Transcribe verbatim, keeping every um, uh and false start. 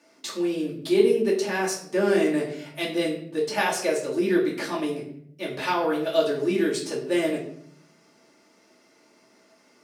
between getting the task done and then the task as the leader becoming empowering other leaders to then